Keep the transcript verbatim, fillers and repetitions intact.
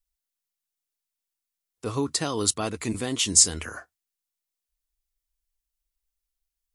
The hotel is by the convention center.